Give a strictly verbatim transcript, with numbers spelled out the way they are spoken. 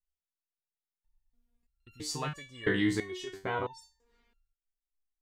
If you select a gear using the ship's battles,